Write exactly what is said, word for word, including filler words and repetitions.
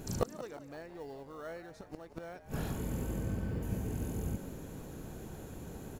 Don't you have like a manual override or something like that?